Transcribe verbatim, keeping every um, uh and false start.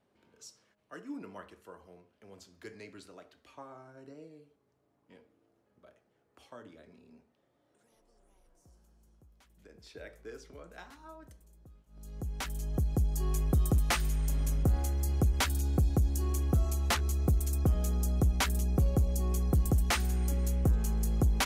Are you in the market for a home and want some good neighbors that like to party? Yeah, by party I mean. Then check this one out.